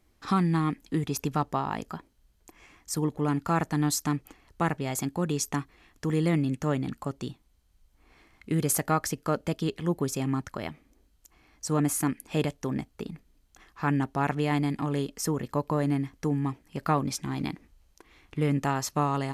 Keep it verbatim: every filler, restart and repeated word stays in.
Hannaa yhdisti vapaa-aika. Sulkulan kartanosta, Parviaisen kodista, tuli Lönnin toinen koti. Yhdessä kaksikko teki lukuisia matkoja. Suomessa heidät tunnettiin. Hanna Parviainen oli suurikokoinen, tumma ja kaunis nainen. Lönn taas vaalea,